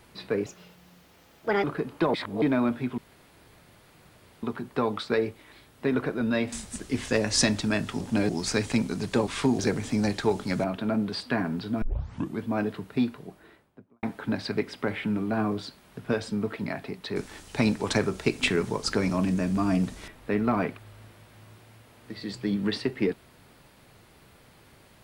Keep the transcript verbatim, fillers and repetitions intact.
face. When I look at dogs, you know, when people look at dogs, they they look at them, they, if they're sentimental nobles, they think that the dog fools everything they're talking about and understands. And I, with My Little People, the blankness of expression allows the person looking at it to paint whatever picture of what's going on in their mind they like. This is the recipient